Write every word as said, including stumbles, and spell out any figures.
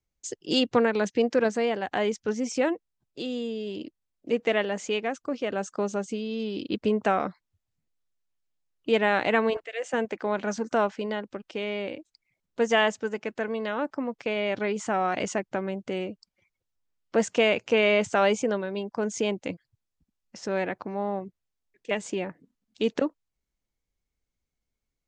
s- y poner las pinturas ahí a, la- a disposición y literal las ciegas cogía las cosas y, y pintaba. Y era, era muy interesante como el resultado final porque pues ya después de que terminaba como que revisaba exactamente pues qué, qué estaba diciéndome mi inconsciente. Eso era como qué hacía. ¿Y tú?